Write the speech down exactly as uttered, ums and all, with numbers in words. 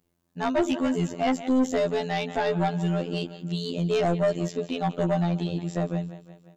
Number sequence is S two seven nine five one zero eight V and date of birth is fifteenth October nineteen eighty-seven.